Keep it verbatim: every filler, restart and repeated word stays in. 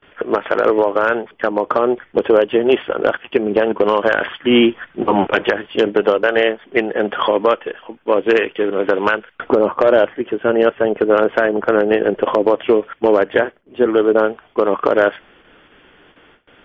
مسئله رو واقعا کماکان متوجه نیستن. وقتی که میگن گناه اصلی موجه به دادن این انتخاباته، خب واضحه که نظر من گناهکار اصلی کسانی هستن که دارن سعی میکنن این انتخابات رو موجه جلوه بدن. گناهکار است